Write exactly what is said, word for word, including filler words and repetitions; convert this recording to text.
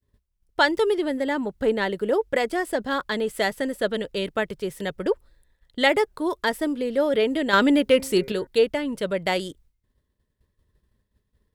పంతొమ్మిది వందల ముప్పై నాలుగులో ప్రజాసభ అనే శాసనసభను ఏర్పాటు చేసినప్పుడు, లడఖ్కు అసెంబ్లీలో రెండు నామినేటెడ్ సీట్లు కేటాయించబడ్డాయి.